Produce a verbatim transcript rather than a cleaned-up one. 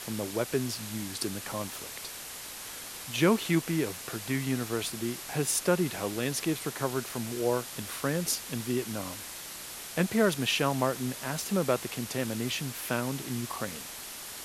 from the weapons used in the conflict. Joe Hupy of Purdue University has studied how landscapes recovered from war in France and Vietnam. N P R's Michelle Martin asked him about the contamination found in Ukraine.